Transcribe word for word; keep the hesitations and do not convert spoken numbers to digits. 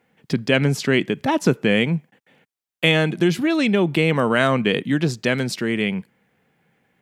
to demonstrate that that's a thing. And there's really no game around it. You're just demonstrating